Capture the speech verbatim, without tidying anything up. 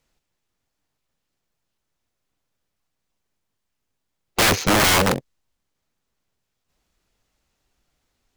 ですね。